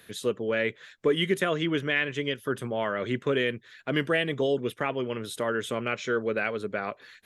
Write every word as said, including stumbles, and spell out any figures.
slip away, but you could tell he was managing it for tomorrow. He put in, I mean, Brandon Gold was probably one of his starters, so I'm not sure what that was about.